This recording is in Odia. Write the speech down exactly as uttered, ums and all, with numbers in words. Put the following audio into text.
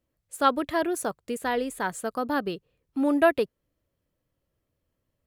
ସବୁଠାରୁ ଶକ୍ତିଶାଳୀ ଶାସକ ଭାବେ ମୁଣ୍ଡ ଟେକି